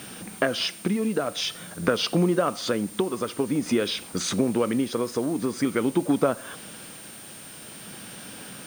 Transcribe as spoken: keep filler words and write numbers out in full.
as prioridades das comunidades em todas as províncias. Segundo a ministra da Saúde, Silvia Lutucuta,